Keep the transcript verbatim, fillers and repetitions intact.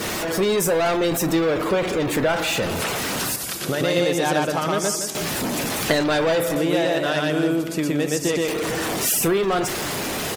Please allow me to do a quick introduction. My, my name, name is Adam, Adam Thomas, Thomas, and my wife Leah and I moved to Mystic three months